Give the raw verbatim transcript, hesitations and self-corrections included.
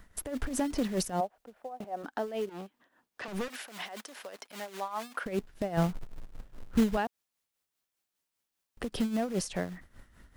There presented herself before him a lady, covered from head to foot in a long crape veil, who wept. The king noticed her.